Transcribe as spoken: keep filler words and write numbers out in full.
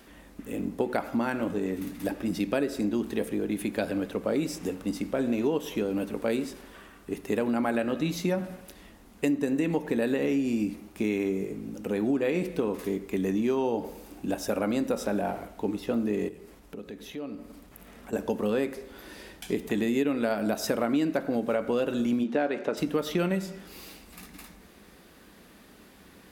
en pocas manos de las principales industrias frigoríficas de nuestro país, del principal negocio de nuestro país, este, era una mala noticia. Entendemos que la ley que regula esto, que, que le dio las herramientas a la Comisión de Protección, a la Coprodex, este, le dieron la, las herramientas como para poder limitar estas situaciones.